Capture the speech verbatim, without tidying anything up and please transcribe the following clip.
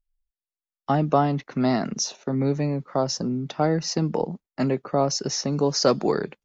I bind commands for moving across an entire symbol and across a single subword.